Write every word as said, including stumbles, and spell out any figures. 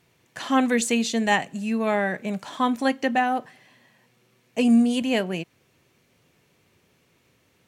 conversation that you are in conflict about immediately.